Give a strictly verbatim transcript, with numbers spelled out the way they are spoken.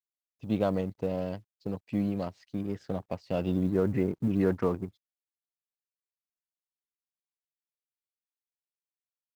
Tipicamente sono più i maschi che sono appassionati di videoge di videogiochi.